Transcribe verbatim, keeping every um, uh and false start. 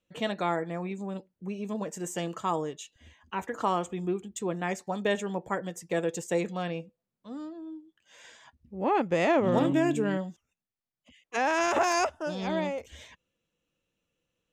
kindergarten, and we even went, we even went to the same college. After college, we moved into a nice one-bedroom apartment together to save money. Mm. One bedroom? One bedroom. Uh, mm. All right.